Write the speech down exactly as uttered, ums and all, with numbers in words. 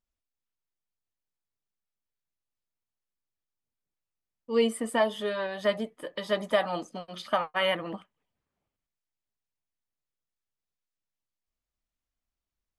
Oui, c'est ça, je, j'habite, j'habite à Londres, donc je travaille à Londres.